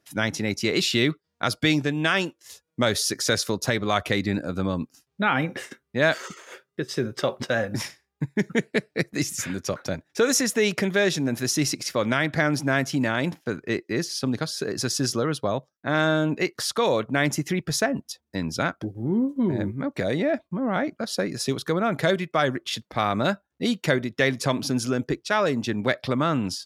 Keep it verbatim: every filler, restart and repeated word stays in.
nineteen eighty-eight issue as being the ninth most successful table Arcadian of the month. Ninth? Yeah. It's in the top ten. This is in the top ten. So this is the conversion then to the C sixty-four. nine pounds ninety-nine for it is. Something costs. It's a sizzler as well. And it scored ninety-three percent in Zap. Ooh. Um, okay, yeah. All right. Let's see, let's see what's going on. Coded by Richard Palmer. He coded Daley Thompson's Olympic Challenge and Wet Le Mans.